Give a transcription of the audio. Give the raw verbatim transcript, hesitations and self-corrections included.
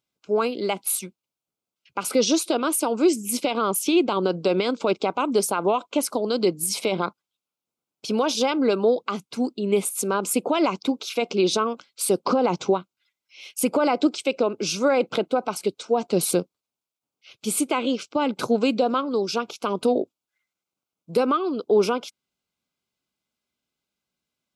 point là-dessus. Parce que justement, si on veut se différencier dans notre domaine, il faut être capable de savoir qu'est-ce qu'on a de différent. Puis moi, j'aime le mot atout inestimable. C'est quoi l'atout qui fait que les gens se collent à toi? C'est quoi l'atout qui fait comme je veux être près de toi parce que toi, tu as ça? Puis si tu n'arrives pas à le trouver, demande aux gens qui t'entourent. Demande aux gens qui